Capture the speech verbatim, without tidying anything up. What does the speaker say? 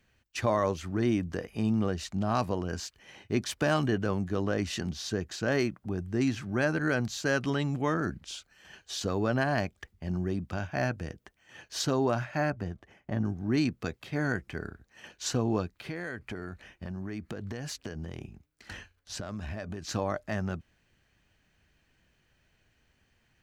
Charles Reade, the English novelist, expounded on Galatians six eight with these rather unsettling words: sow an act and reap a habit. Sow a habit and reap a character. Sow a character and reap a destiny. Some habits are an